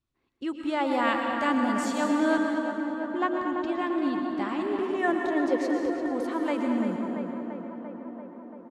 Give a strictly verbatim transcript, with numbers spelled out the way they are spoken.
इउ पि आइआ दान मोनसेयावनो लाख कौटि रांनि दाइन बिलियन ट्रेन्जेक्सनफोरखौ सामलायदोंमोन।